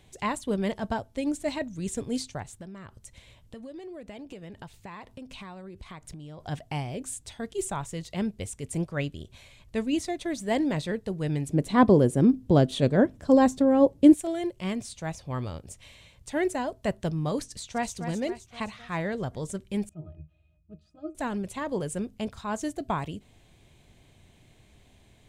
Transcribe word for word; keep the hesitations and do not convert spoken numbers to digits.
asked women about things that had recently stressed them out. The women were then given a fat and calorie-packed meal of eggs, turkey sausage, and biscuits and gravy. The researchers then measured the women's metabolism, blood sugar, cholesterol, insulin, and stress hormones. Turns out that the most stressed stress, women stress, stress, had stress, higher stress. levels of insulin, which slows down metabolism and causes the body